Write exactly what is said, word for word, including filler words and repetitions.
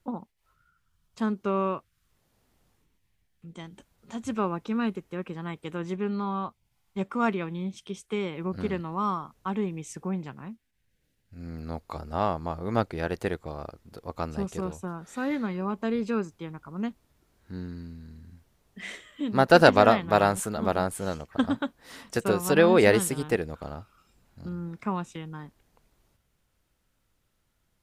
うん。ちゃんと、みたいな立場をわきまえてってわけじゃないけど、自分の役割を認識して動けるうん。のは、ある意味すごいんじゃない？うんのかな。まあ、うまくやれてるかはわかんなそういけど。そうそう。そういうの世渡り上手っていうのかもね。うーん。まあ、ただバラ、納得じゃないバランな。スな、バランスなのかな。ちょっそう、バとそれをランスやりすぎてなんじゃない？るのかな。うん、かもしれない。